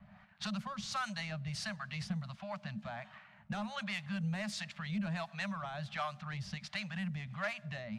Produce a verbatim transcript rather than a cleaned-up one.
So the first Sunday of December, December the fourth, in fact, not only be a good message for you to help memorize John three sixteen, but it'll be a great day